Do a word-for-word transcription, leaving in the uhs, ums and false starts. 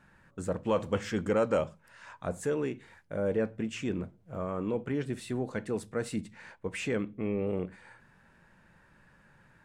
зарплат в больших городах, а целый э, ряд причин. Э, но прежде всего хотел спросить, вообще... Э,